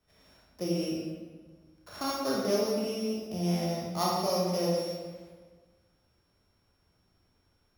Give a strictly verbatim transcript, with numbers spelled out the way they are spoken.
the comfortability and also just